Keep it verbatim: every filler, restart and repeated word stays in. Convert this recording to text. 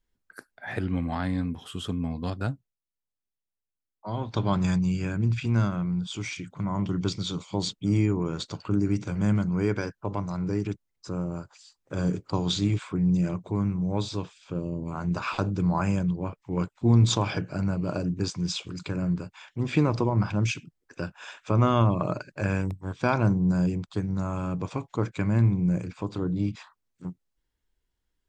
حلم معين بخصوص الموضوع ده؟ اه طبعا، يعني مين فينا من السوشي يكون عنده البيزنس الخاص بيه ويستقل بيه تماما ويبعد طبعا عن دايرة آه، آه، التوظيف، وإني أكون موظف آه، عند حد معين و- وأكون صاحب أنا بقى البيزنس والكلام ده. مين فينا طبعا ما حلمش بكده. فأنا آه، فعلا يمكن آه، بفكر كمان الفترة دي